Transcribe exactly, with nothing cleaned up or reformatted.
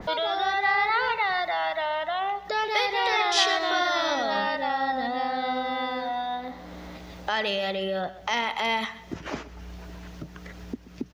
Aduh, aduh, eh, eh.